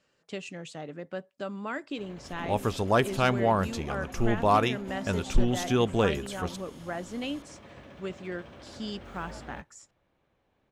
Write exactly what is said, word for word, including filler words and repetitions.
practitioner side of it, but the marketing side offers a lifetime warranty on the tool body and the tool steel blades for what resonates with your key prospects.